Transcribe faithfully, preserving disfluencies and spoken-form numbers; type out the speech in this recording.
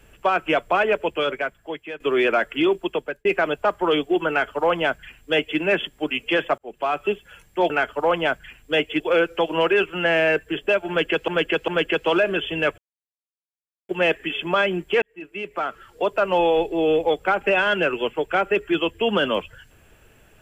Προσπάθεια πάλι από το Εργατικό Κέντρο Ηρακλείου που το πετύχαμε τα προηγούμενα χρόνια με κοινές υπουργικές αποφάσεις. Το, χρόνια με, το γνωρίζουν, πιστεύουμε και το, και το, και το λέμε συνεχώς. Έχουμε επισημάνει και στη ΔΥΠΑ όταν ο, ο, ο κάθε άνεργος, ο κάθε επιδοτούμενος